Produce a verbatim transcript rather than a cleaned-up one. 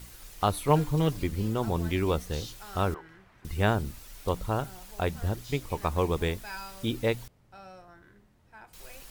আশ্ৰমখনত বিভিন্ন মন্দিৰো আছে আৰু ধ্যান তথা আধ্যাত্মিক সকাহৰ বাবে ই এক